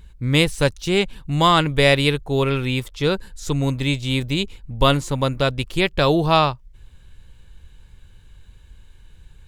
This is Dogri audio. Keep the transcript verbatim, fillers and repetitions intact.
में सच्चैं म्हान बैरियर कोरल रीफ च समुंदरी जीवन दी बन्न-सबन्नता दिक्खियै टऊ हा।